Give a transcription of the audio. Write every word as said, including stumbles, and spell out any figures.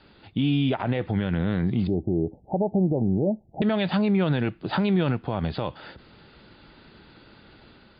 이 안에 보면은 이제 그 사법행정위에 세 명의 상임위원회를 상임위원을 포함해서